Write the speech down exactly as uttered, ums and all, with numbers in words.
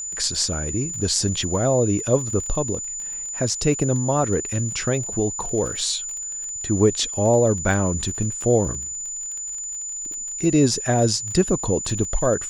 society, the sensuality of the public has taken a moderate and tranquil course, to which all are bound to conform. It is as difficult to depart